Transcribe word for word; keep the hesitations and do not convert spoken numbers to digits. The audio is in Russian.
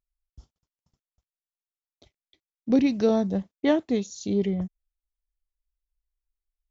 бригада пятая серия